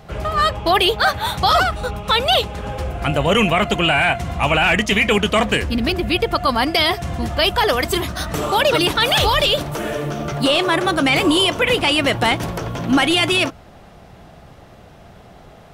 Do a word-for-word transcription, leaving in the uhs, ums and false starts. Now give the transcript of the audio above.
போடி போ அண்ணி. அந்த வருண் வரதுக்குள்ள அவளை அடிச்சு வீட்டை விட்டு துரத்து. இனிமே இந்த வீட்டு பக்கம் வந்த உன் கை கால உடைச்சிருவேன். போடி வெளிய அண்ணி போடி. ஏன் மருமக மேல நீ எப்படி கைய வைப்ப? மரியாதையே